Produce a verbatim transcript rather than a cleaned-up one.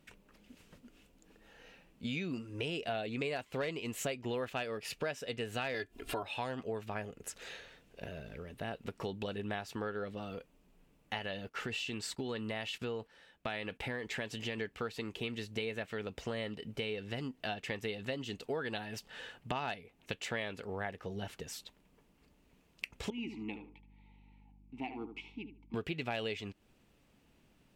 You may uh, you may not threaten, incite, glorify, or express a desire for harm or violence. Uh, I read that. The cold-blooded mass murder of a at a Christian school in Nashville by an apparent transgendered person came just days after the planned day of ven- uh, Trans Day of Vengeance organized by the trans radical leftist. Please note that repeat, repeated violations